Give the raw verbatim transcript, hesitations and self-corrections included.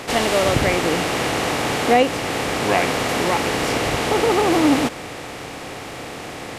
Tend to go a little crazy. Right? Right. Right.